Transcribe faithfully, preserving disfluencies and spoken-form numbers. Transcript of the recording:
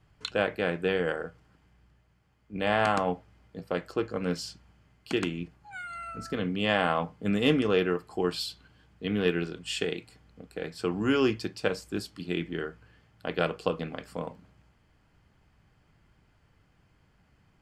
that guy there. Now, if I click on this kitty, it's going to meow. In the emulator, of course, the emulator doesn't shake. Okay, so really to test this behavior, I got to plug in my phone.